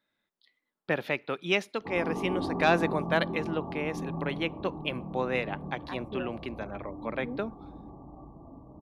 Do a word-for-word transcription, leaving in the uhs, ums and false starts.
Perfecto. Y esto que recién nos acabas de contar es lo que es el proyecto Empodera, aquí en Así es. Tulum, Quintana Roo, Ujú. ¿correcto?